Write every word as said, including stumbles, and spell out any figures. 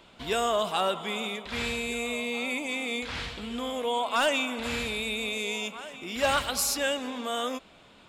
يا حبيبي نور عيني يا حسن